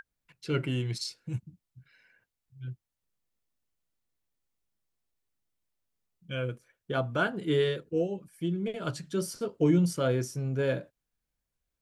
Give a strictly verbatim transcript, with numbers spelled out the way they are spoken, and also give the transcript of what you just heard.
Çok iyiymiş. Evet. Ya ben e, o filmi açıkçası oyun sayesinde